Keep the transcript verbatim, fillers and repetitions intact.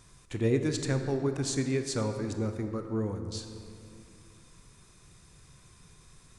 Today this temple with the city itself is nothing but ruins.